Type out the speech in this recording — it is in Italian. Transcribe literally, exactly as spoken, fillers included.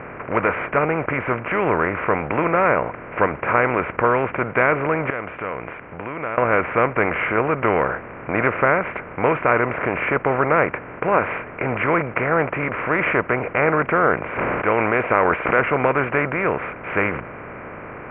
with a stunning piece of jewelry from Blue Nile. From timeless pearls to dazzling gemstones, Blue Nile has something she'll adore. Need it fast? Most items can ship overnight. Plus, enjoy guaranteed free shipping and returns. Don't miss our special Mother's Day deals. Save